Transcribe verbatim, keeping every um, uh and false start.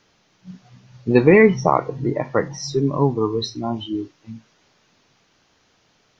The very thought of the effort to swim over was nauseating.